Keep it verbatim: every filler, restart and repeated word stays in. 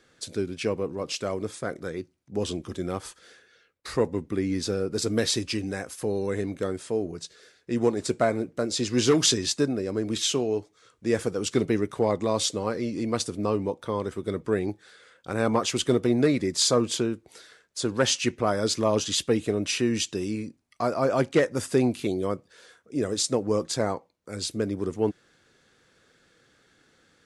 to do the job at Rochdale. And the fact that it wasn't good enough probably is a there's a message in that for him going forwards. He wanted to balance his resources, didn't he? I mean, we saw the effort that was going to be required last night. He, he must have known what Cardiff were going to bring and how much was going to be needed. So to to rest your players, largely speaking, on Tuesday, I, I, I get the thinking. I, you know, it's not worked out as many would have wanted.